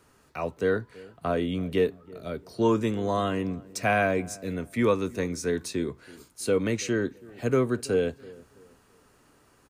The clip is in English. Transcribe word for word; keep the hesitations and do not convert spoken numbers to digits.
out there. Uh, you can get a clothing line, tags, and a few other things there too. So make sure, head over to